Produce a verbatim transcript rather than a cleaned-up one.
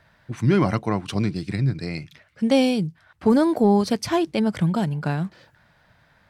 분명히 말할 거라고 저는 얘기를 했는데. 근데 보는 곳의 차이 때문에 그런 거 아닌가요?